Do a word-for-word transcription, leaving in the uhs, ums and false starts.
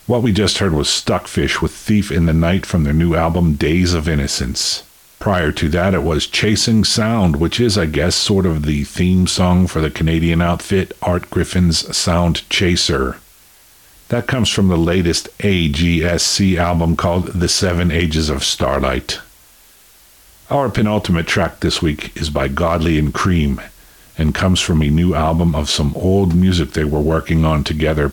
What we just heard was Stuckfish with Thief in the Night from their new album Days of Innocence. Prior to that, it was Chasing Sound, which is, I guess, sort of the theme song for the Canadian outfit Art Griffin's Sound Chaser. That comes from the latest A G S C album called The Seven Ages of Starlight. Our penultimate track this week is by Godley and Cream and comes from a new album of some old music they were working on together